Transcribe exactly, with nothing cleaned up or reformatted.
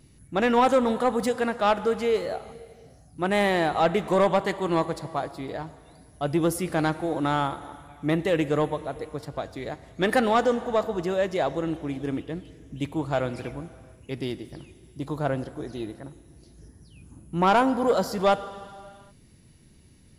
माने नोआ दो नोंका बुझे कना कार्ड दो जे माने अडी गौरवते को नोआ को छापा चुया आदिवासी कना को ओना मेनते अडी गौरव काते को छापा चुया मेनखान नोआ दो उनको बाको बुझेवा जे आबोरन कुड़ी गिद्रा मिटन दिकु घारंज रेबन इदी इदी कना दिकु घारंज रे को इदी इदी कना मारांग बुरु आशीर्वाद